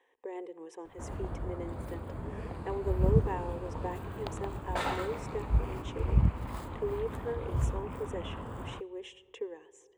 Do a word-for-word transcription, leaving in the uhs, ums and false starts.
Brandon was on his feet in an instant, and with a low bow was backing himself out most deferentially to leave her in sole possession if she wished to rest.